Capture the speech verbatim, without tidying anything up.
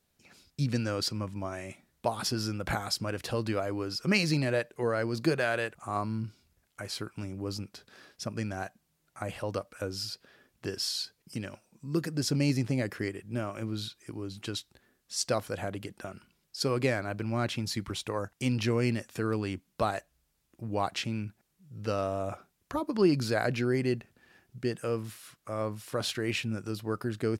even though some of my bosses in the past might have told you I was amazing at it or I was good at it, um, I certainly wasn't something that I held up as this, you know, look at this amazing thing I created. No, it was, it was just stuff that had to get done. So again, I've been watching Superstore, enjoying it thoroughly, but watching the probably exaggerated bit of, of frustration that those workers go